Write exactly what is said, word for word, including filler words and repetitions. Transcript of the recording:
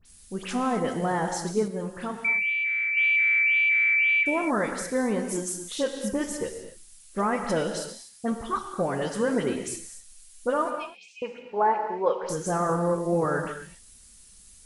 We tried at last to give them comfort. Former experiences shipped biscuit, dry toast, and popcorn as remedies, but only received black looks as our reward.